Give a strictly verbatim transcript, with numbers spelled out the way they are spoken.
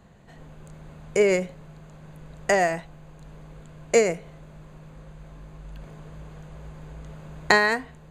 I, E, I, A,